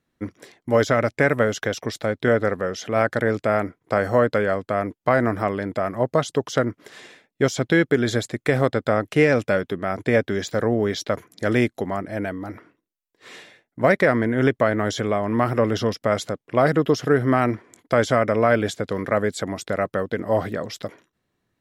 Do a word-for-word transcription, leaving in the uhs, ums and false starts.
voi saada terveyskeskus- tai työterveyslääkäriltään tai hoitajaltaan painonhallintaan opastuksen, jossa tyypillisesti kehotetaan kieltäytymään tietyistä ruuista ja liikkumaan enemmän. Vaikeammin ylipainoisilla on mahdollisuus päästä laihdutusryhmään tai saada laillistetun ravitsemusterapeutin ohjausta.